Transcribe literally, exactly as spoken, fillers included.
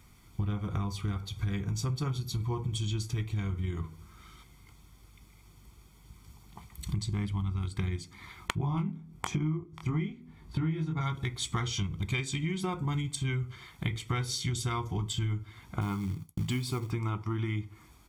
whatever else we have to pay. And sometimes it's important to just take care of you. And today's one of those days. One, two, three. Three is about expression. Okay, so use that money to express yourself or to um, do something that really